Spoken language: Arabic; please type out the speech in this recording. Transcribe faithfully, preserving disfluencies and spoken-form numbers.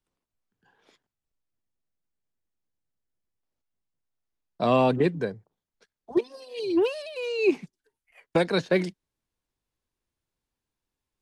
اه جدا. وي وي. فاكره الشكل.